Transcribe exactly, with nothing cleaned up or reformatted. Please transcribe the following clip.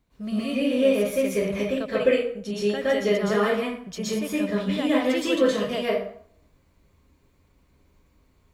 मेरे लिए ऐसे सिंथेटिक कपड़े जी का जंजाल है जिनसे गंभीर एलर्जी हो जाती है।